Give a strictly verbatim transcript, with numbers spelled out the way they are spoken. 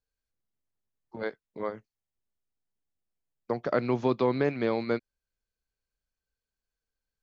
Ouais, ouais. Donc un nouveau domaine, mais en même